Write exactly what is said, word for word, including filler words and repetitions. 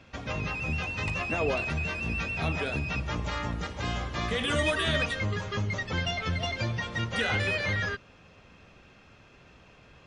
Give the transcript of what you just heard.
Now what? I'm done. Can't do no more damage. Get out of here.